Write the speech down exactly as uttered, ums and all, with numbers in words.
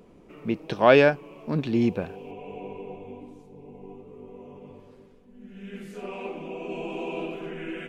mit Treue und Liebe.